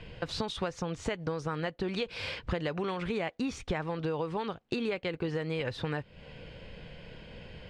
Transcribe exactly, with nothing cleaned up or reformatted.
mille neuf cent soixante-sept dans un atelier près de la boulangerie à Isques avant de revendre il y a quelques années son affaire.